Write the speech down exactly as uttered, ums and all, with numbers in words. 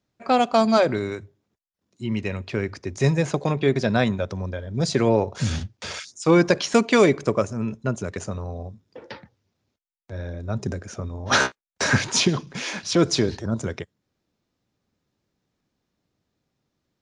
から考える意味での教育って全然そこの教育じゃないんだと思うんだよね。むしろ、うん、そういった基礎教育とか、なんていうんだっけ、その、えー、なんていうんだっけ、その、小中ってなんていうんだっけ。